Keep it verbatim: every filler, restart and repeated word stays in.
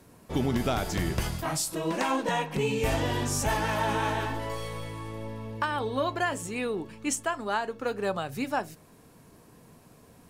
Comunidade. Pastoral da Criança. Alô Brasil! Está no ar o programa Viva a Vida.